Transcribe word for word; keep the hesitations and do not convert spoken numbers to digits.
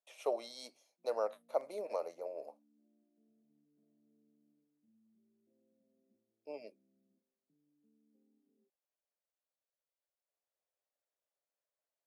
兽医那边看病吗？这鹦鹉？嗯。